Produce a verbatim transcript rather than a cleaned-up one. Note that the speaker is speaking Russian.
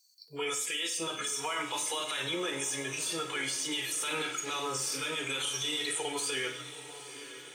Мы настоятельно призываем посла Танина незамедлительно провести неофициальное пленарное заседание для обсуждения реформы Совета.